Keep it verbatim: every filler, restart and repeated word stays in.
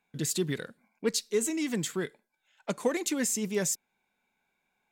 distributor, which isn't even true. According to a C V S